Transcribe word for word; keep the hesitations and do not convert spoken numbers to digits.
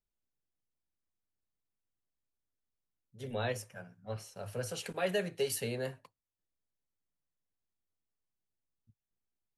Demais, cara. Nossa, a França acho que mais deve ter isso aí, né?